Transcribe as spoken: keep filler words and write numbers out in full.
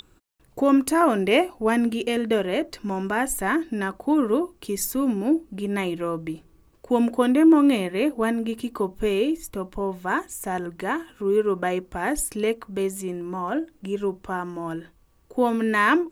Kuom taonde, wan gi Eldoret, Mombasa, Nakuru, Kisumu gi Nairobi. Kuom kuonde mong'ere, wan gi Kikopey, Stopover, Salga, Ruiru Bypass, Lake Basin Mall gi Rupa Mall. Kuom nam,